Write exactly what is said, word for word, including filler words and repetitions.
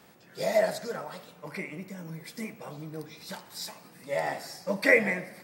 Yeah, that's good. I like it. Okay, anytime I hear stink, Bob, we know she's up to something. Yes. Okay, man.